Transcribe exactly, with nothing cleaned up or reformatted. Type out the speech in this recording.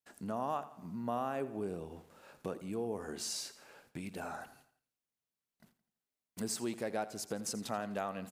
Not my will, but yours be done. This week I got to spend some time down in